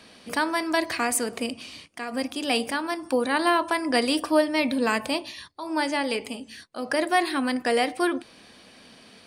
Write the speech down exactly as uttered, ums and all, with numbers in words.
लइका मन बर खास होथे, काबर कि लइका मन पोरा ला अपन गली खोल में ढुलाथे अउ मजा लेथे। ओकर बर हमन कलरफुल